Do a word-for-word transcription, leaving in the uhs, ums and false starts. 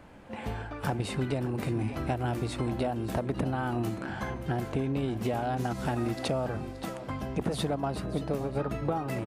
habis hujan mungkin nih, karena habis hujan. Tapi tenang, nanti nih jalan akan dicor. Kita sudah masuk pintu gerbang nih.